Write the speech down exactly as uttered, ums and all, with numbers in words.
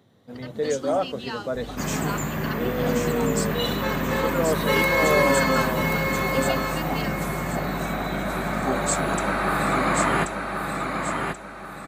En el Ministerio de Trabajo, si te parece. Eh, nosotros seguimos...